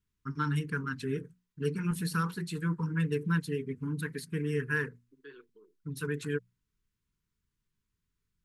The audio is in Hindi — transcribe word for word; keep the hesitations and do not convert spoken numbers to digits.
वरना नहीं करना चाहिए। लेकिन उस हिसाब से चीजों को हमें देखना चाहिए कि कौन सा किसके लिए है, बिल्कुल। उन सभी चीजों